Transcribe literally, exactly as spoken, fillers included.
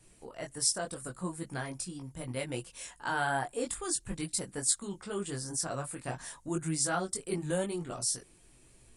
At the start of the COVID nineteen pandemic, uh, it was predicted that school closures in South Africa would result in learning losses.